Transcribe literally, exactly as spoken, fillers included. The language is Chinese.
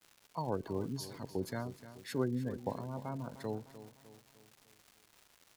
奥尔德伊斯塔国家是位于美国阿拉巴马州